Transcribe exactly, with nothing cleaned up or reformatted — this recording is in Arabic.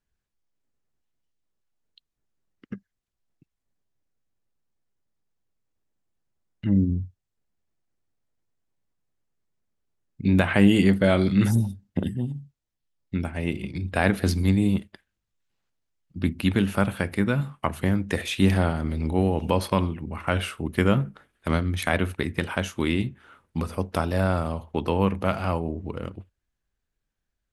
مم. ده حقيقي فعلا. ده حقيقي. انت عارف يا زميلي، بتجيب الفرخة كده حرفيا تحشيها من جوه بصل وحشو كده. تمام، مش عارف بقية الحشو ايه. بتحط عليها خضار بقى و...